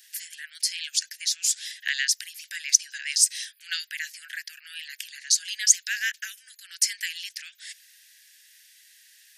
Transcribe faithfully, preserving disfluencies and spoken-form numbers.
once de la noche en los accesos a las principales ciudades. Una operación retorno en la que la gasolina se paga a uno con ochenta el litro.